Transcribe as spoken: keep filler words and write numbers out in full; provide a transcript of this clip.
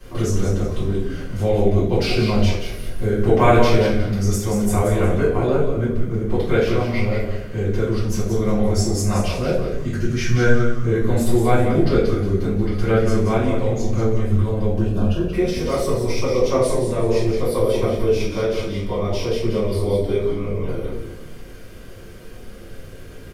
prezydenta, który wolałby otrzymać poparcie ze strony całej Rady, ale podkreślam, że te różnice programowe są znaczne i gdybyśmy konstruowali budżet, ten budżet realizowali, to on zupełnie wyglądałby inaczej. Pierwszy raz od dłuższego czasu udało się wypracować nadwyżkę, czyli ponad sześć milionów złotych